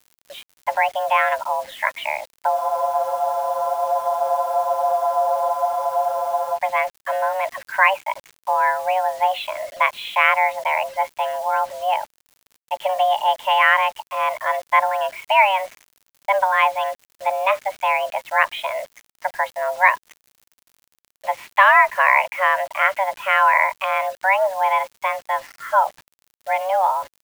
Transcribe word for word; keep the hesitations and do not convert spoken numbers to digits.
the breaking down of old structures. Presents a moment of crisis or realization that shatters their existing worldview. It can be a chaotic and unsettling experience, symbolizing the necessary disruptions for personal growth. The Star card comes after the Tower and brings with it a sense of hope, renewal,